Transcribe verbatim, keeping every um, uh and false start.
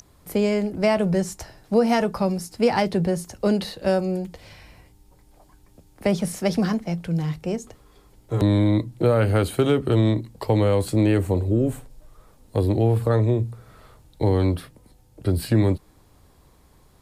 Erzählen, wer du bist, woher du kommst, wie alt du bist und ähm, welches, welchem Handwerk du nachgehst. Ähm, ja, ich heiße Philipp, ähm, komme aus der Nähe von Hof, aus dem Oberfranken und bin siebenundzwanzig.